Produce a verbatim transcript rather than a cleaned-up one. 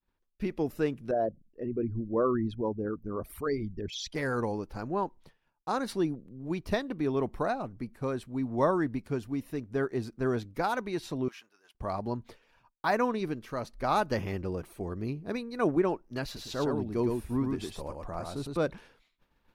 people think that anybody who worries, well, they're they're afraid, they're scared all the time. Well, honestly, we tend to be a little proud because we worry because we think there is there has got to be a solution to this problem. I don't even trust God to handle it for me. I mean, you know, we don't necessarily, necessarily go, go through, through this thought, thought process, process, but